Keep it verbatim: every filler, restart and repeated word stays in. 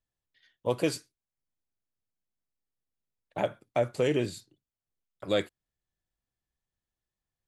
Well, because I've I've played as like